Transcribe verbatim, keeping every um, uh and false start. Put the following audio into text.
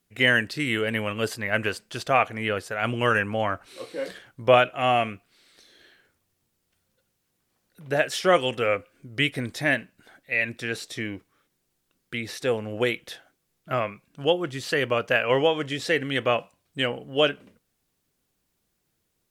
guarantee you, anyone listening, I'm just, just talking to you. I said, I'm learning more. Okay. But um, that struggle to be content and just to be still and wait. Um, what would you say about that? Or what would you say to me about, you know, what